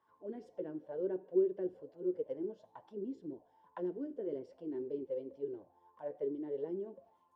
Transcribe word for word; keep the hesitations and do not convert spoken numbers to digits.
una esperanzadora puerta al futuro que tenemos aquí mismo, a la vuelta de la esquina en veinte veintiuno, para terminar el año